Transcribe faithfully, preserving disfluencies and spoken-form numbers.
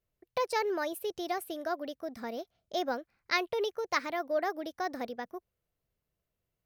ହଟଜନ୍ ମଇଁଷିଟିର ଶିଙ୍ଗଗୁଡ଼ିକୁ ଧରେ ଏବଂ ଆଣ୍ଟୋନିକୁ ତାହାର ଗୋଡ଼ଗୁଡ଼ିକ ଧରିବାକୁ